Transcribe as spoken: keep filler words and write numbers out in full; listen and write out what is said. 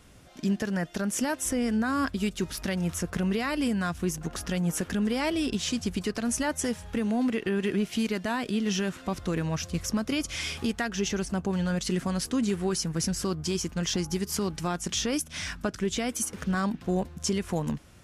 интернет-трансляции на YouTube-странице Крым Реалии, на Facebook-странице Крым Реалии. Ищите видеотрансляции в прямом эфире, да, или же в повторе можете их смотреть. И также еще раз напомню номер телефона студии восемь восемьсот десять ноль шесть девятьсот двадцать шесть. Подключайтесь к нам по телефону.